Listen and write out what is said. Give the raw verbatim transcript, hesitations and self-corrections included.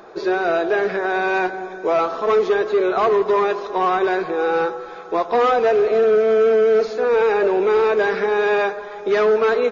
زالها وأخرجت الأرض أثقالها وقال الإنسان ما لها يومئذ